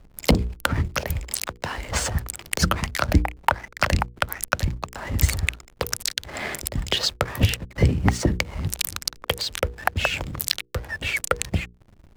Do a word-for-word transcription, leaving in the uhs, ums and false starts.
crackling fire sounds, crackling, crackling, crackling fire sounds. Now just brush your face, okay? Just brush, brush, brush,